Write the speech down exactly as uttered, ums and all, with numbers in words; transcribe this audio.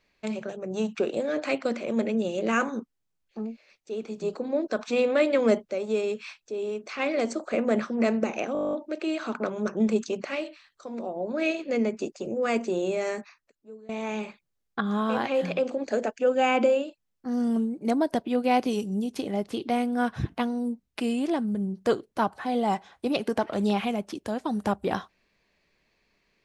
hoặc là mình di chuyển á, thấy cơ thể mình nó nhẹ lắm. Ừm. Chị thì chị cũng muốn tập gym ấy, nhưng mà tại vì chị thấy là sức khỏe mình hông đảm bảo, mấy cái hoạt động mạnh thì chị thấy không ổn ấy, nên là chị chuyển qua chị, à, yoga. Ờ, Em hay thì ờ. em cũng thử tập yoga đi. Ừm, nếu mà tập yoga thì như chị là chị đang, ơ, đăng ký là mình tự tập hay là giống dạng tự tập ở nhà hay là chị tới phòng tập vậy?